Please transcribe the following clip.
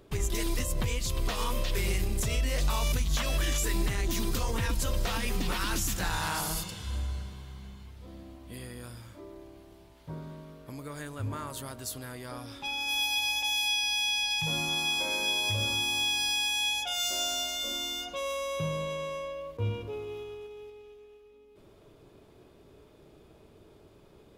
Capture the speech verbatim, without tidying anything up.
Get this bitch bumpin', did it all for you, so now you gon' have to fight my style. Yeah, yeah. I'm gonna go ahead and let Miles ride this one out, y'all.